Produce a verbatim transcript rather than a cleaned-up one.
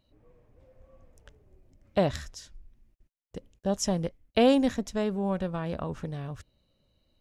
Echt. De, dat zijn de enige twee woorden waar je over na hoeft.